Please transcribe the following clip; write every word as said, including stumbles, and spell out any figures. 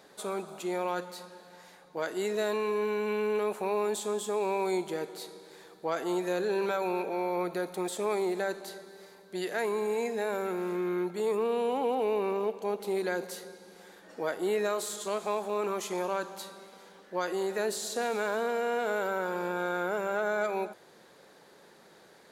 سجرت وإذا النفوس زوجت وإذا الموءودة سئلت بأي ذنب قتلت وإذا الصحف نشرت وإذا السماء